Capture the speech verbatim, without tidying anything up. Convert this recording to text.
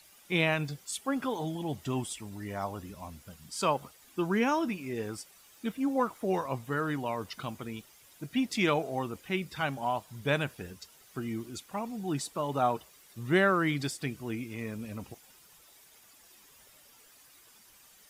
and sprinkle a little dose of reality on things. So the reality is, if you work for a very large company, the P T O or the paid time off benefit for you is probably spelled out very distinctly in an employee.